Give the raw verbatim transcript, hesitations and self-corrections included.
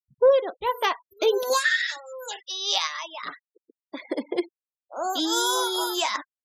Ooh, don't drop that. Thank you. Yeah, yeah. Yeah.